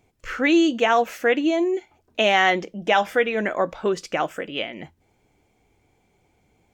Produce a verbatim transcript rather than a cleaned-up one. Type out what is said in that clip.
pre-Galfridian and Galfridian or post-Galfridian.